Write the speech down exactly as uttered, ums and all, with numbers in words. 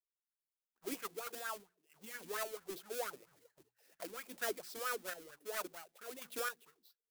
We could go down here where this morning, and we could take a swim down with what, about twenty churches,